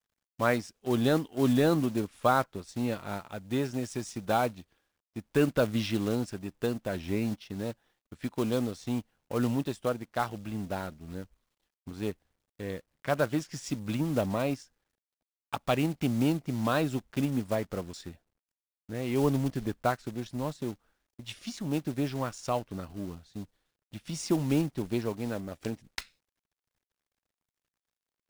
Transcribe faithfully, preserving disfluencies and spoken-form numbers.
Mas olhando, olhando de fato assim, a, a desnecessidade de tanta vigilância, de tanta gente, né? Eu fico olhando assim, olho muito a história de carro blindado, né? Vamos dizer, é, cada vez que se blinda mais, aparentemente mais o crime vai para você. Né? Eu ando muito de táxi, eu vejo, nossa, eu, dificilmente eu vejo um assalto na rua, assim. Dificilmente eu vejo alguém na, na frente